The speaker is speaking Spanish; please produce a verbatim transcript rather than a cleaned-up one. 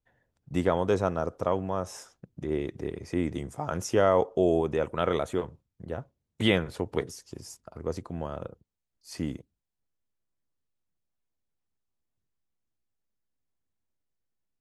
digamos, de sanar traumas de, de, sí, de infancia o, o de alguna relación, ¿ya? Pienso, pues, que es algo así como, ah, sí,